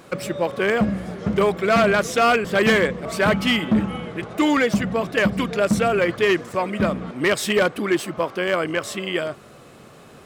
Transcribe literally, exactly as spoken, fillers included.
Supporters. Donc là, la salle, ça y est, c'est acquis. Et tous les supporters, toute la salle a été formidable. Merci à tous les supporters et merci à